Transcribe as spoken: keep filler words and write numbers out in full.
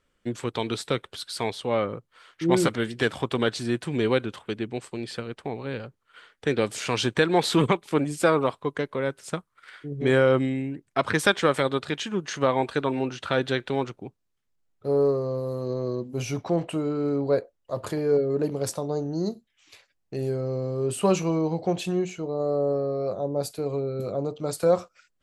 Il me faut autant de stock, parce que ça en soi, euh, je pense que ça Oui, peut vite être automatisé et tout, mais ouais, de trouver des bons fournisseurs et tout, en vrai, euh, putain, ils doivent changer tellement souvent de fournisseurs, genre Coca-Cola, tout ça. Mais mhm. euh, après ça, tu vas faire d'autres études ou tu vas rentrer dans le monde du travail directement, du coup? Euh, bah, je compte, euh, ouais. Après, euh, là, il me reste un an et demi. Et euh, soit je re- recontinue sur euh, un master, euh, un autre master,